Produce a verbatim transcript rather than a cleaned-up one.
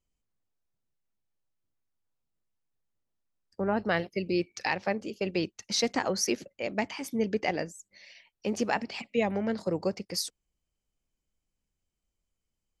ونقعد مع في البيت. عارفه انت في البيت الشتاء او الصيف بتحس ان البيت ألذ. انت بقى بتحبي عموما خروجاتك الص...